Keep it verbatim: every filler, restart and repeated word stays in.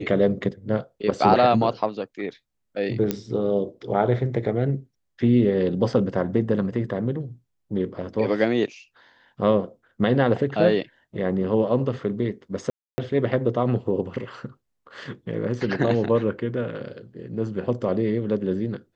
كلام كده، لا بس يبقى عليها مواد بحب. حافظة كتير. اي. بالظبط. وعارف انت كمان في البصل بتاع البيت ده لما تيجي تعمله بيبقى يبقى تحفة. جميل. اه مع ان على فكرة اي. يعني هو انضف في البيت، بس عارف ليه بحب طعمه وهو بره؟ يعني بحس ان طعمه بره كده الناس بيحطوا عليه ايه ولاد لذينه.